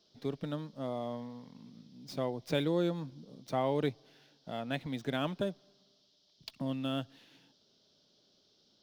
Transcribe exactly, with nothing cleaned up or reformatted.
turpinam uh, savu ceļojumu cauri uh, Nehemijas grāmatai. Un, uh,